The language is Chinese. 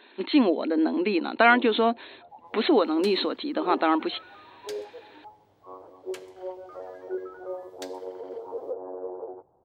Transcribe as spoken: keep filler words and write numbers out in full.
尽我的能力了。当然就是说不是我能力所及的话，当然不行。